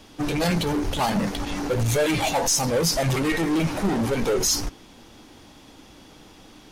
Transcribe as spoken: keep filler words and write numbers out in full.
continental climate, with very hot summers and relatively cool winters.